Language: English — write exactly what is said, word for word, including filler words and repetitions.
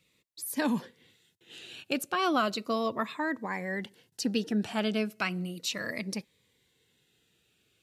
So it's biological. We're hardwired to be competitive by nature and to